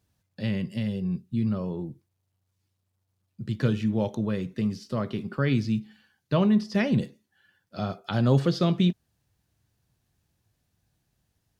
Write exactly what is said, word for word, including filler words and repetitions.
and and you know, because you walk away, things start getting crazy, don't entertain it. Uh, I know for some people,